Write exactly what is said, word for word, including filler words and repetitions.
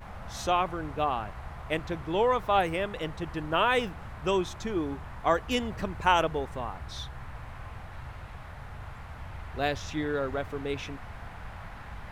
sovereign God. And to glorify him and to deny those two are incompatible thoughts. Last year, our Reformation